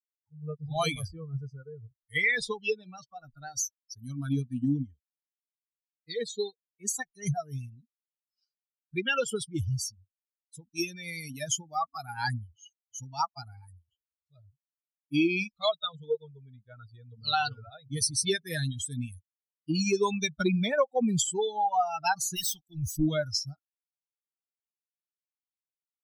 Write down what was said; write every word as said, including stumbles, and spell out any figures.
acumular esa información a ese cerebro. Eso viene más para atrás, señor Mariotti junior Eso, esa queja de él, primero eso es viejísimo. Eso tiene, ya eso va para años. Eso va para años. Claro. Y Carl Towns jugó con Dominicana haciendo claro, diecisiete años tenía. Y donde primero comenzó a darse eso con fuerza